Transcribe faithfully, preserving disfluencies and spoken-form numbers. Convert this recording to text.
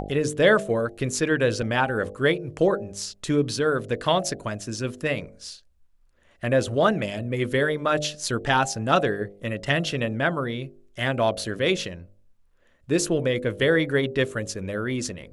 It is therefore considered as a matter of great importance to observe the consequences of things. And as one man may very much surpass another in attention and memory and observation, this will make a very great difference in their reasoning.